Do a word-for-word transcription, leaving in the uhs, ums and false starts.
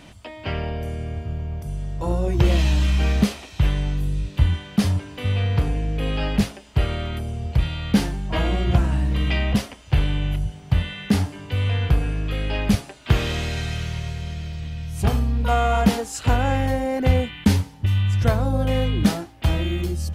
Oh yeah. Somebody's hiding, it's drowning my eyes.